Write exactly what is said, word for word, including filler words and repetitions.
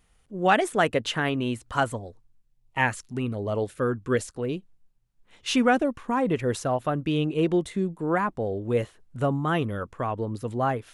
"What is like a Chinese puzzle?" asked Lena Luddleford briskly. She rather prided herself on being able to grapple with the minor problems of life.